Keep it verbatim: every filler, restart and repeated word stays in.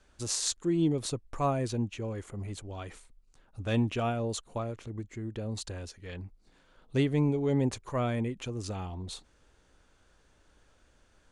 a scream of surprise and joy from his wife, and then Giles quietly withdrew downstairs again, leaving the women to cry in each other's arms.